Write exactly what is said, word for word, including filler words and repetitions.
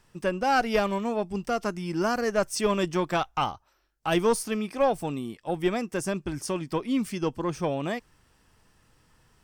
Benvenuti a una nuova puntata di La Redazione Gioca A. Ai vostri microfoni, ovviamente sempre il solito infido procione.